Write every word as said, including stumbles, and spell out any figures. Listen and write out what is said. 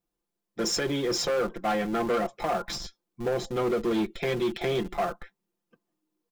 The city is served by a number of parks, most notably Candy Cane Park.